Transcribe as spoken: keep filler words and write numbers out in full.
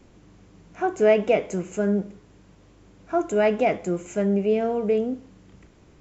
how do I get to Fern how do I get to Fernvale Link